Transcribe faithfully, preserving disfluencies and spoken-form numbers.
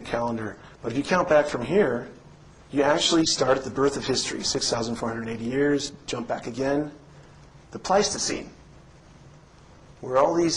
calendar. But if you count back from here, you actually start at the birth of history, six thousand four hundred eighty years, jump back again, the Pleistocene, where all these